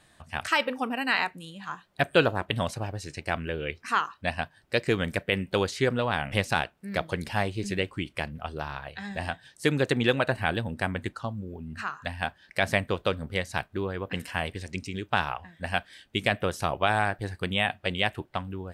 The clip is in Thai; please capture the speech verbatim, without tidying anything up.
ใครเป็นคนพัฒนาแอปนี้คะแอปตัวหลักๆเป็นของสภาเภสัชกรรมเลยนะฮะก็คือเหมือนกับเป็นตัวเชื่อมระหว่างเภสัชกับคนไข้ที่จะได้คุยกันออนไลน์นะฮะซึ่งก็จะมีเรื่องมาตรฐานเรื่องของการบันทึกข้อมูลนะฮะการแสดงตัวตนของเภสัชด้วยว่าเป็นใครเภสัชจริงๆหรือเปล่านะฮะมีการตรวจสอบว่าเภสัชคนนี้ใบอนุญาตถูกต้องด้วย